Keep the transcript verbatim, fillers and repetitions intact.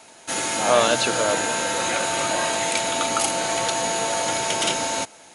Oh, that's your problem.